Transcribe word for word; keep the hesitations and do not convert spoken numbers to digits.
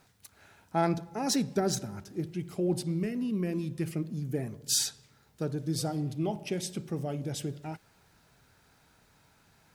And as it does that, it records many, many different events that are designed not just to provide us with